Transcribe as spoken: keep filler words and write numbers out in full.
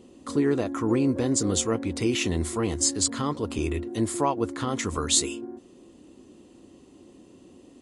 Clear that Karim Benzema's reputation in France is complicated and fraught with controversy.